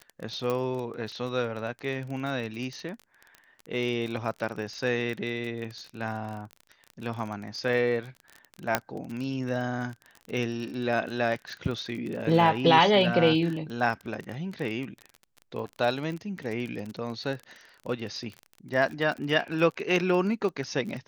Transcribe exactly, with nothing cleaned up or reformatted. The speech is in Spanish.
Eso, eso de verdad que es una delicia. Eh, los atardeceres, la, los amanecer, la comida, el- la, la exclusividad de la La playa, isla, increíble. la playa es increíble, totalmente increíble. Entonces, oye, sí, ya, ya, ya, lo que, es lo único que sé en este